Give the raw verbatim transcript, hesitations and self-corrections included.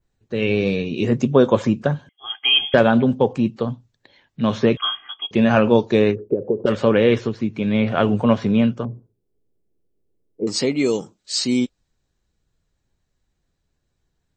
y ese tipo de cositas, indagando un poquito. No sé, ¿tienes algo que, que acotar sobre eso? Si tienes algún conocimiento. En serio, sí.